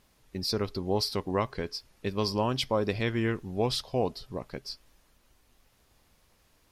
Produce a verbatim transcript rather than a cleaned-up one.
Instead of the Vostok rocket, it was launched by the heavier Voskhod rocket.